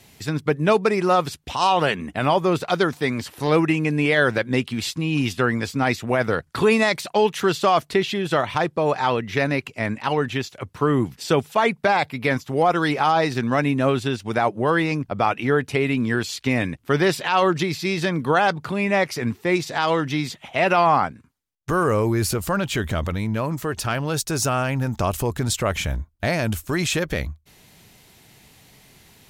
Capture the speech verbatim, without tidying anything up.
But nobody loves pollen and all those other things floating in the air that make you sneeze during this nice weather. Kleenex Ultra Soft Tissues are hypoallergenic and allergist approved. So fight back against watery eyes and runny noses without worrying about irritating your skin. For this allergy season, grab Kleenex and face allergies head on. Burrow is a furniture company known for timeless design and thoughtful construction and free shipping.